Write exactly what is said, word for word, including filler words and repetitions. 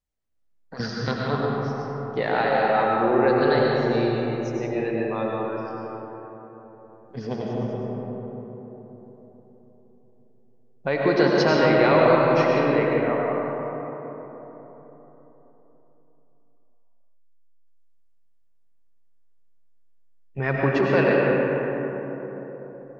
क्या यार, आप बोल रहे थे ना इसी इसलिए मेरे दिमाग में भाई कुछ अच्छा लेके आओ, कोई मुश्किल लेके आओ। मैं पूछूं पहले।